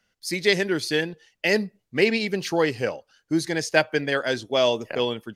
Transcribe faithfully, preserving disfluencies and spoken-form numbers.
C J Henderson, and maybe even Troy Hill, who's going to step in there as well to yeah. fill in for